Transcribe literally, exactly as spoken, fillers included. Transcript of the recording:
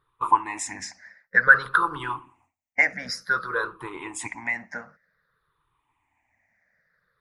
japoneses. El manicomio he visto durante el segmento